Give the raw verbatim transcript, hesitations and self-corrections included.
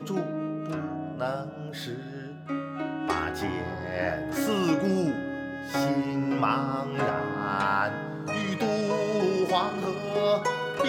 诸不能识，拔剑刺骨心茫然，欲渡黄河